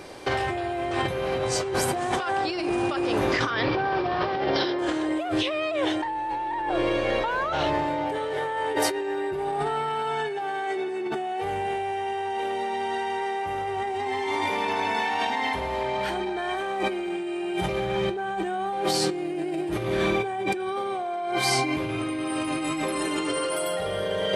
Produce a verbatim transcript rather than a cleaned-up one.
Fuck you, you fucking cunt.